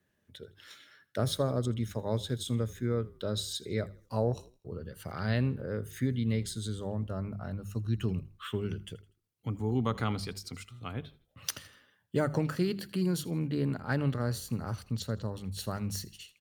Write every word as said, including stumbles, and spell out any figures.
Das war also die Voraussetzung dafür, dass er auch oder der Verein, äh, für die nächste Saison dann eine Vergütung schuldete. Und worüber kam es jetzt zum Streit? Ja, konkret ging es um den einunddreißigsten achten zweitausendzwanzig.